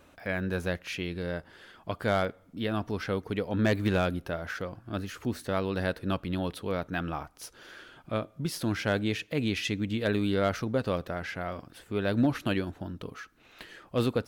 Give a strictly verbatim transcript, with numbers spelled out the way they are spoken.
rendezettség, akár ilyen apróságok, hogy a megvilágítása, az is frusztráló lehet, hogy napi nyolc órát nem látsz. A biztonsági és egészségügyi előírások betartására, főleg most nagyon fontos. Azok a